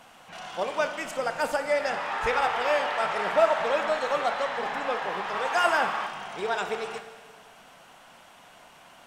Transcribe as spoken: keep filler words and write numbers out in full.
Con un buen pitch con la casa llena, se van a poner en el juego, pero hoy no llegó el batón por turno al conjunto de Bengala. Iban a finiquitar.